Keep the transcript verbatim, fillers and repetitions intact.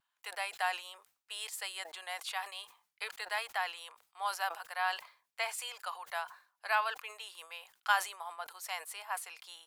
ابتدائی تعلیم پیر سید جنید شاہ نے ابتدائی تعلیم موضع بھکرال تحصیل کہوٹہ راولپنڈی ہی میں قاضی محمد حسین سے حاصل کی۔